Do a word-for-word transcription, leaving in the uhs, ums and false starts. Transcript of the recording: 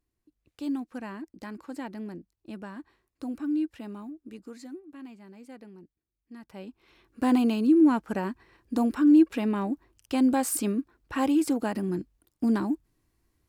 केन'फोरा दानख'जादोंमोन एबा दंफांनि फ्रेमाव बिगुरजों बानायजानाय जादोंमोन, नाथाय बानायनायनि मुवाफोरा दंफांनि फ्रेमाव केनभाससिम फारि जौगादोंमोन। उनाव